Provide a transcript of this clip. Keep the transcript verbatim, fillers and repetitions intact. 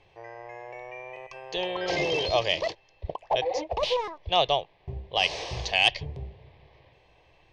Dude. Okay. Let's... No, don't, like, attack.